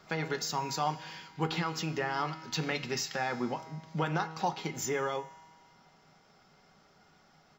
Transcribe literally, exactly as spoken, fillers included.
favourite songs on. We're counting down to make this fair. We want, when that clock hits zero,